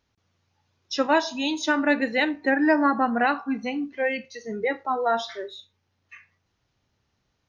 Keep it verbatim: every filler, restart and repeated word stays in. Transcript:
Чӑваш Йӗн ҫамрӑкӗсем тӗрлӗ лапамра хӑйсен проектчӗсемпе паллашлӗҫ.